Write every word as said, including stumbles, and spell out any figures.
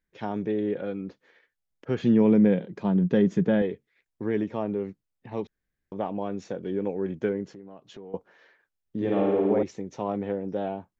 can be, and pushing your limit kind of day to day really kind of helps that mindset that you're not really doing too much, or you know, wasting time here and there.